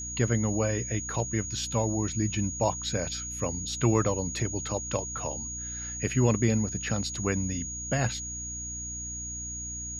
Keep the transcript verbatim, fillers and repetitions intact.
giving away a copy of the Star Wars Legion box set from store dot on tabletop dot com. If you want to be in with a chance to win the best